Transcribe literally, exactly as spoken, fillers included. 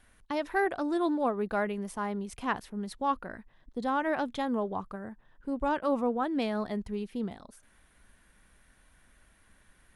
I have heard a little more regarding the Siamese cats from Miss Walker, the daughter of General Walker, who brought over one male and three females.